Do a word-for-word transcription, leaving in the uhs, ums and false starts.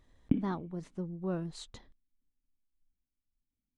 That was the worst.